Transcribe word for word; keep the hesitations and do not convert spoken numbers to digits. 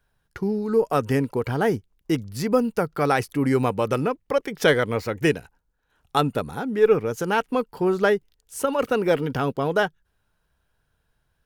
ठुलो अध्ययन कोठालाई एक जीवन्त कला स्टुडियोमा बदल्न प्रतीक्षा गर्न सक्दिनँ। अन्तमा मेरो रचनात्मक खोजलाई समर्थन गर्ने ठाउँ पाउँदा